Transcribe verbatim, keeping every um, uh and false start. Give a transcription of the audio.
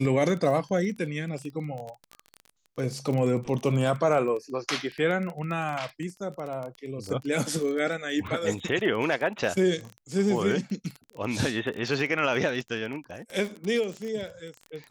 lugar de trabajo ahí tenían así como, pues como de oportunidad para los, los que quisieran una pista para que los ¿no? empleados jugaran ahí. Para... ¿En serio? ¿Una cancha? Sí, sí, sí. sí. Onda, eso sí que no lo había visto yo nunca, ¿eh? Es, digo, sí, es, es